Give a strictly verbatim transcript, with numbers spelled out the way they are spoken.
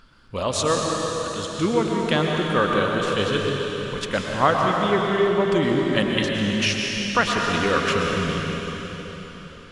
Well, sir, let us do what we can to curtail this visit, which can hardly be agreeable to you and is inexpressibly irksome to me.